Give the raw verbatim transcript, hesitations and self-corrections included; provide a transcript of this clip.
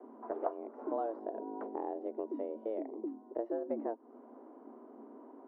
explosive, as you can see here. This is because